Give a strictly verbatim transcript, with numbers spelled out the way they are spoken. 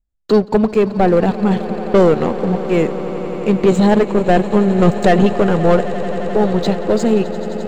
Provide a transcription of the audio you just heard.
tú como que valoras más todo, ¿no? Como que empiezas a recordar con nostalgia y con amor como muchas cosas y